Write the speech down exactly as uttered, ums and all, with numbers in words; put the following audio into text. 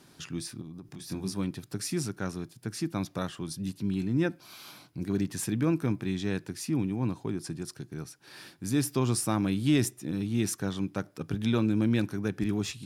Допустим, вы звоните в такси, заказываете такси, там спрашивают, с детьми или нет. Говорите с ребенком, приезжает такси, у него находится детское кресло. Здесь то же самое. Есть, есть, скажем так, определенный момент, когда перевозчики